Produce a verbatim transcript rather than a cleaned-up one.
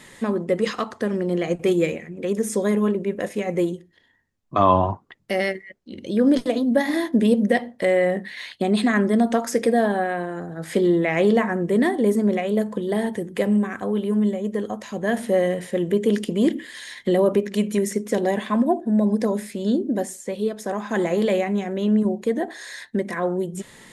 والذبيح اكتر من العيدية، يعني العيد الصغير هو اللي بيبقى فيه عيدية. اه. آه، يوم العيد بقى بيبدأ، آه، يعني احنا عندنا طقس كده في العيلة، عندنا لازم العيلة كلها تتجمع أول يوم العيد الأضحى ده في في البيت الكبير اللي هو بيت جدي وستي الله يرحمهم، هم متوفيين، بس هي بصراحة العيلة يعني عمامي وكده متعودين